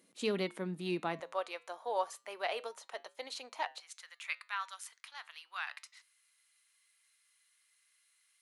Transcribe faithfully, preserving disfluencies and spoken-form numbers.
Shielded from view by the body of the horse, they were able to put the finishing touches to the trick Baldos had cleverly worked.